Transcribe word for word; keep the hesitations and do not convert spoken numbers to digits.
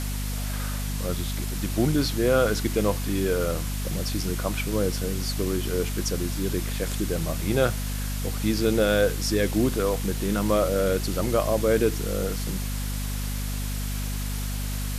Also es gibt die Bundeswehr, es gibt ja noch die, äh, damals hießen sie Kampfschwimmer, jetzt ist es glaube ich äh, spezialisierte Kräfte der Marine. Auch die sind äh, sehr gut, auch mit denen haben wir äh, zusammengearbeitet. Äh, sind